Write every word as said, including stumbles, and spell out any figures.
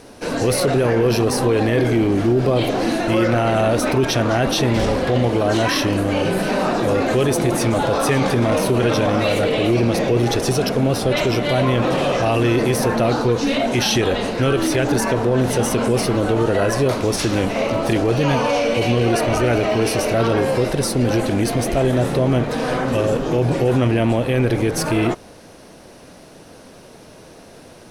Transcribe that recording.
Osoblja uložila svoju energiju i ljubav i na stručan način pomogla našim korisnicima, pacijentima, sugrađanima, dakle ljudima s područja Sisačko-moslavačke županije, ali isto tako i šire. Neuropsihijatrijska bolnica se posebno dobro razvija posljednje tri godine. Obnovili smo zgrade koje su stradale u potresu, međutim nismo stali na tome. Obnavljamo energetski